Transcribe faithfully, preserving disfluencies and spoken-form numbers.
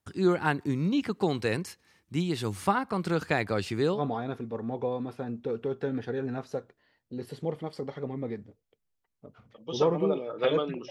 uur aan unieke content die je zo vaak kan terugkijken als je wil. معينه في البرمجه مثلا تقعد تعمل مشاريع لنفسك. الاستثمار في نفسك ده حاجه مهمه جدا. بص يا محمد، انا دايما